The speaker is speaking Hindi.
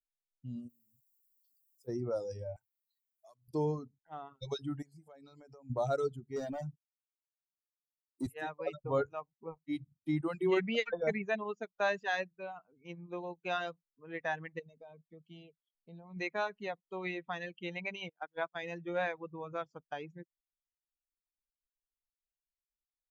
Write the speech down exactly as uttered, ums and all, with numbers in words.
हम्म, सही बात है यार। अब तो हाँ डब्ल्यूटीसी फाइनल में तो हम बाहर हो चुके हैं ना, इसके या वही तो बाद मतलब टी टी ट्वेंटी ये वर्ल्ड भी एक कप रीजन हो सकता है शायद इन लोगों का रिटायरमेंट देने का, क्योंकि इन लोगों ने देखा कि अब तो ये फाइनल खेलेंगे नहीं, अगला फाइनल जो है वो दो हज़ार सत्ताईस में।